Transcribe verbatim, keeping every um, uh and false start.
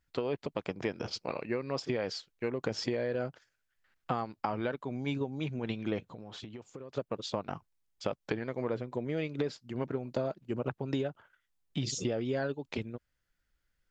Todo esto para que entiendas. Bueno, yo no hacía eso. Yo lo que hacía era am, hablar conmigo mismo en inglés, como si yo fuera otra persona. O sea, tenía una conversación conmigo en inglés, yo me preguntaba, yo me respondía, y si había algo que no